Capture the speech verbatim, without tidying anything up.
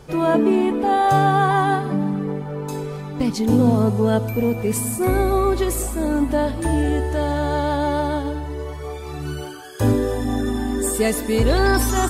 Tua vida pede logo a proteção de Santa Rita. Se a esperança